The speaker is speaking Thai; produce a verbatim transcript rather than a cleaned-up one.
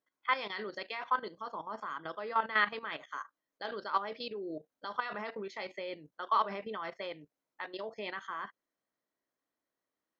ถ้าอย่างนั้นหนูจะแก้ข้อหนึ่งข้อสองข้อสามแล้วก็ย่อหน้าให้ใหม่ค่ะแล้วหนูจะเอาให้พี่ดูแล้วค่อยเอาไปให้คุณวิชัยเซ็นแล้วก็เอาไปให้พี่น้อยเซ็นแบบนี้โอเคนะคะ